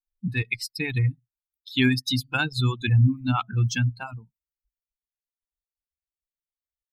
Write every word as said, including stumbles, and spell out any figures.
de ekstere, kio estis bazo de la nuna loĝantaro.